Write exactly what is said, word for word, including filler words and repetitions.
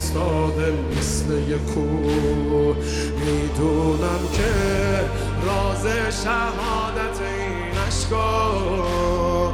ایستاده مثل یک کوه. میدونم که راز شهادت این عشقا